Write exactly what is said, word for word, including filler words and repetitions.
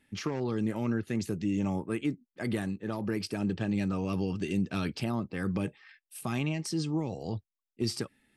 controller and the owner thinks that the, you know, like it, again, it all breaks down depending on the level of the in, uh, talent there, but finance's role is to